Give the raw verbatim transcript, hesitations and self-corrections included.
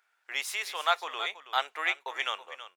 ঋষি সোনাকলৈ আন্তৰিক অভিনন্দন।